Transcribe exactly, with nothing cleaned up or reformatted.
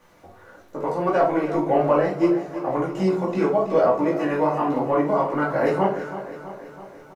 তো প্ৰথমতে আপুনি এইটো গম পালে কি আপোনাৰ কি ক্ষতি হ'ব তো আপুনি তেনেকুৱা কাম নকৰিব আপোনাৰ গাড়ীখন